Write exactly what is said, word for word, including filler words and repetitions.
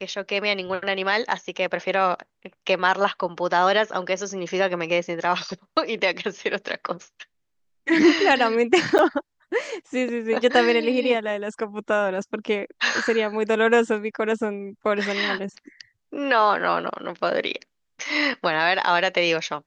que yo queme a ningún animal, así que prefiero quemar las computadoras, aunque eso significa que me quede sin trabajo y tenga que hacer otra cosa. Claramente. Sí, sí, sí. Yo también elegiría la de las computadoras porque sería muy doloroso en mi corazón, pobres animales. No, no, no, no podría. Bueno, a ver, ahora te digo yo.